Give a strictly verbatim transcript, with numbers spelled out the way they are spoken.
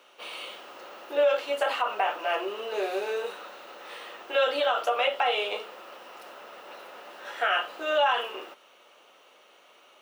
เลือกที่จะทำแบบนั้นหรือเลือกที่เราจะไม่ไปหาเพื่อน